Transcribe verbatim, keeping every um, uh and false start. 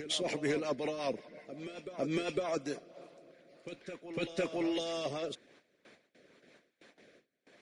صحبه الأبرار. أما بعد، فاتقوا الله